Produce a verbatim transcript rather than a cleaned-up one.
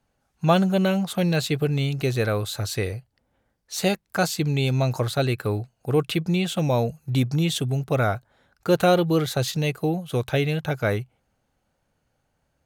मानगोनां सन्यासिफोरनि गेजेराव सासे, शेख कासिमनि मंखरसालिखौ रथीबनि समाव द्वीपनि सुबुंफोरा गोथार बोर सारस्रिनायखौ जथायनो थाखाय